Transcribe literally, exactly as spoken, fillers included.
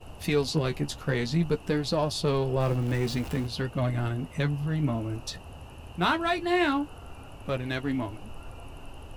feels like it's crazy, but there's also a lot of amazing things that are going on in every moment. Not right now, but in every moment.